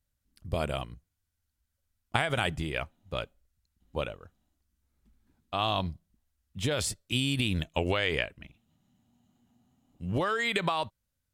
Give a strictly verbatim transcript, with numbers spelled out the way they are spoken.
But um, I have an idea, but whatever. Um, just eating away at me. Worried about